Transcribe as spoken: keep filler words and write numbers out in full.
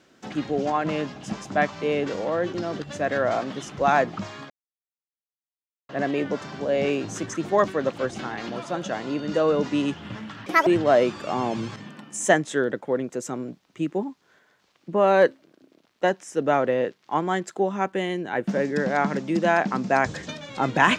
people wanted, expected, or, you know, et cetera. I'm just glad that I'm able to play sixty-four for the first time, or Sunshine, even though it'll be probably like um, censored according to some people. But that's about it. Online school happened. I figured out how to do that. I'm back. I'm back.